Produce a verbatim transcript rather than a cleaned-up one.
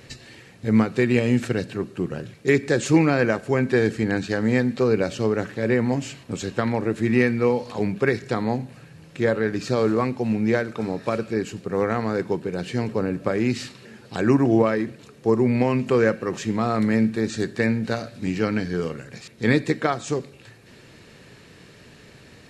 en materia infraestructural. Esta es una de las fuentes de financiamiento de las obras que haremos. Nos estamos refiriendo a un préstamo que ha realizado el Banco Mundial como parte de su programa de cooperación con el país al Uruguay por un monto de aproximadamente setenta millones de dólares. En este caso,